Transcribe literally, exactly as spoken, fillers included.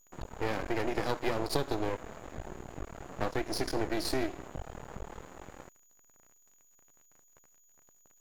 Yeah, I think I need to help you out with something there. I'll take the six hundred B C.